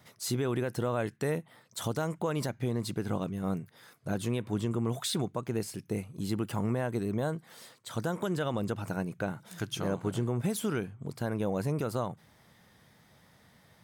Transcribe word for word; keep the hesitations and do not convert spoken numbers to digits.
집에 우리가 들어갈 때 저당권이 잡혀있는 집에 들어가면 나중에 보증금을 혹시 못 받게 됐을 때 이 집을 경매하게 되면 저당권자가 먼저 받아가니까 그렇죠. 내가 보증금 회수를 못하는 경우가 생겨서